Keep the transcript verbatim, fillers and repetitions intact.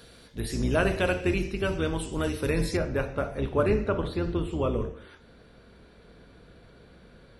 De similares características vemos una diferencia de hasta el cuarenta por ciento en su valor.